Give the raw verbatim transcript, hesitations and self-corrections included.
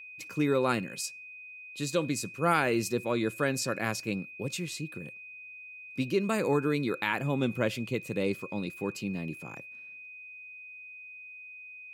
clear aligners. Just don't be surprised if all your friends start asking, what's your secret? Begin by ordering your at-home impression kit today for only fourteen ninety-five dollars.